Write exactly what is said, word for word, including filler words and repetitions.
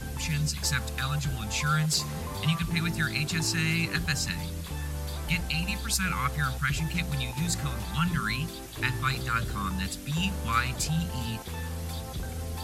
Options accept eligible insurance, and you can pay with your H S A F S A. Get eighty percent off your impression kit when you use code WONDERY at Byte dot com. That's B Y T E